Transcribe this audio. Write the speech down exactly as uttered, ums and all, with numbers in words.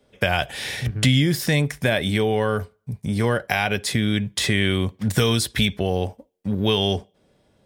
that. Mm-hmm. Do you think that your your attitude to those people will